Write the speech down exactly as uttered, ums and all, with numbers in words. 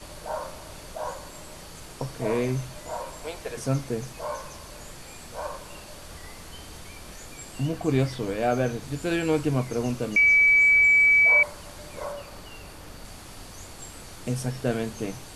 Ok. Muy interesante. Muy curioso, eh. A ver, yo te doy una última pregunta. Exactamente.